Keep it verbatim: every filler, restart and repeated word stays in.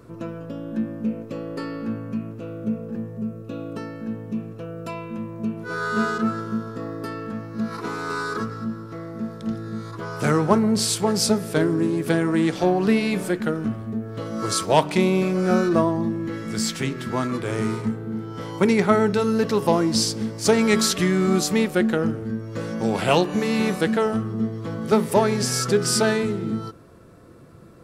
There once was a very, very holy vicar, was walking along the street one day, when he heard a little voice saying, "Excuse me, vicar, oh help me, vicar," the voice did say.